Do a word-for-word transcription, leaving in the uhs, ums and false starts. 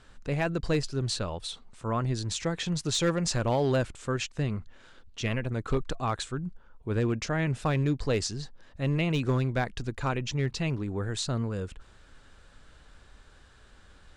They had the place to themselves, for on his instructions the servants had all left first thing, Janet and the cook to Oxford, where they would try and find new places, and Nanny going back to the cottage near Tangley where her son lived.